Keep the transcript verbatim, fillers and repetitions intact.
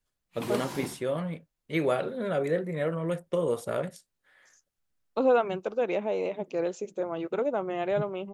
alguna Pues, afición. y- Igual en la vida el dinero no lo es todo, ¿sabes? o sea, también tratarías ahí de hackear el sistema. Yo creo que también haría lo mismo.